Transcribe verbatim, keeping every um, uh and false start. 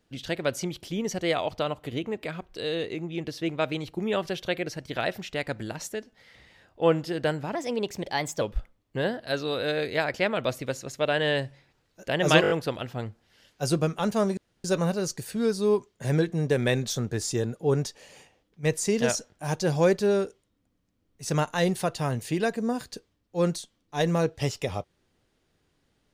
Die Strecke war ziemlich clean, es hatte ja auch da noch geregnet gehabt äh, irgendwie und deswegen war wenig Gummi auf der Strecke, das hat die Reifen stärker belastet und äh, dann war das irgendwie nichts mit Einstop, ne? Also, äh, ja, erklär mal, Basti, was, was war deine, deine also, Meinung so am Anfang? Also beim Anfang, wie gesagt, man hatte das Gefühl so, Hamilton, der Mensch ein bisschen und Mercedes ja. hatte heute, ich sag mal, einen fatalen Fehler gemacht und einmal Pech gehabt.